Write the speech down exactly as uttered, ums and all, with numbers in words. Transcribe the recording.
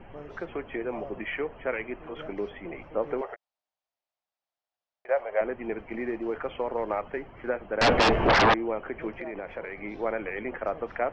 ka soo jeeda Muqdisho sharciga tooska loo siinay sababta waxa magaaladii nabadgelyadii way ka soo roonaatay sidaas daraadeed waan ka joojinaynaa sharcigii waana la celin karaa dadkaas